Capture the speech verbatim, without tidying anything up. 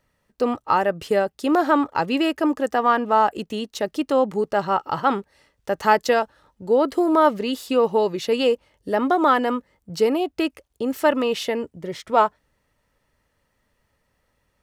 तुम् आरभ्य किमहम् अविवेकं कृतवान् वा इति चकितो भूतः अहं, तथा च गोधूमव्रीह्योः विषये लम्बमानं जेनेटिक् इन्ऴर्मेशन् दृष्ट्वा